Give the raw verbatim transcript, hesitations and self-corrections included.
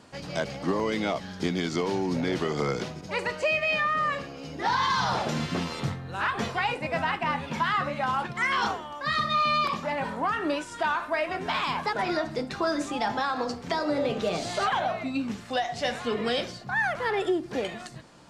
at growing up in his old neighborhood. Is the T V on? No! I'm crazy because I got five of y'all. Ow! Mommy! That have run me stark raving mad. Somebody lifted the toilet seat up and I almost fell in again. Shut up, you flat-chested wench. I gotta eat this.